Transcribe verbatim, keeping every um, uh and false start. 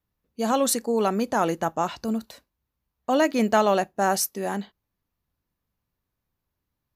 ja halusi kuulla, mitä oli tapahtunut. Olegin talolle päästyään